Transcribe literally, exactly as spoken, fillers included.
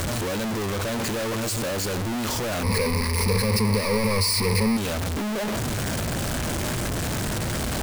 وأنا مرۆڤەکان کراوە هەست بە ئازادبوونی خۆیان بکەن لە کاتێکدا ئەوە ڕاستیەکە نییە.